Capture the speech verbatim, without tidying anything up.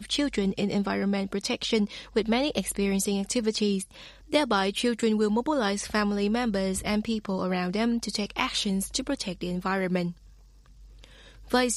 children in environment protection, with many experiencing activities. Thereby, children will mobilize family members and people around them to take actions to protect the environment. Vice